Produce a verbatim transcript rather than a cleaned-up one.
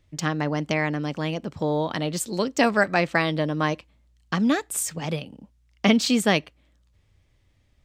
time I went there and I'm like laying at the pool and I just looked over at my friend and I'm like, I'm not sweating. And she's like,